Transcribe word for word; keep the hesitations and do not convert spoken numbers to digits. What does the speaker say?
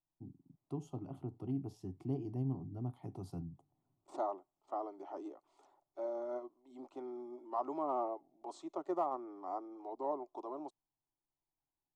توصل لآخر الطريق بس تلاقي دايمًا قدّامك حيطة سد. فعلًا، فعلًا دي حقيقة. آآ يمكن معلومة بسيطة كده عن عن موضوع القدماء المص